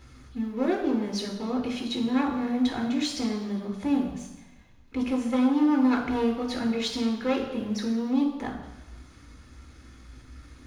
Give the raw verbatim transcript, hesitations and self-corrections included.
You will be miserable if you do not learn to understand little things, because then you will not be able to understand great things when you meet them.